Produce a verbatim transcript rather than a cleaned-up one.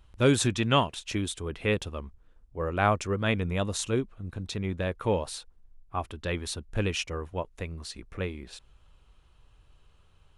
Those who did not choose to adhere to them were allowed to remain in the other sloop and continue their course, after Davis had pillaged her of what things he pleased.